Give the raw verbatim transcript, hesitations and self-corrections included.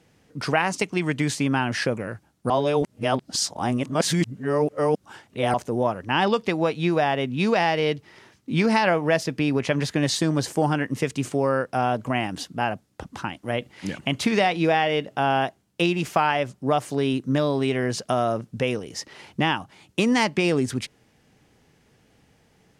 drastically reduce the amount of sugar. Slang it off the water. Now I looked at what you added. You added, you had a recipe which I'm just going to assume was four hundred fifty-four uh, grams, about a p- pint, right? Yeah. And to that you added uh, eighty-five roughly milliliters of Bailey's. Now in that Bailey's, which